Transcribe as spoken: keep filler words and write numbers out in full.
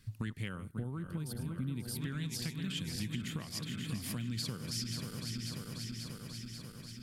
repair, or replacement, you need experienced technicians you can trust and friendly service.